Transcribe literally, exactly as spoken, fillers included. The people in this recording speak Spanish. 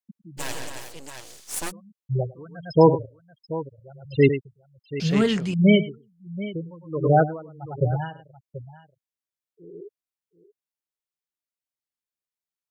son las buenas obras, sí, no el dinero que hemos logrado almacenar,